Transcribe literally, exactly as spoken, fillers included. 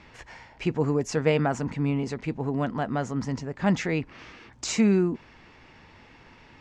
people who would survey Muslim communities or people who wouldn't let Muslims into the country, to